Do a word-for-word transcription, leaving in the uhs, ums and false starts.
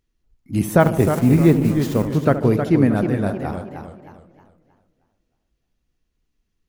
Gizarte zibiletik sortutako ekimena dela eta.